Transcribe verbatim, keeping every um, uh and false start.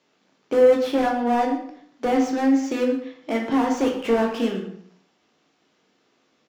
Teo Cheang Wan, Desmond Sim, and Parsick Joaquim.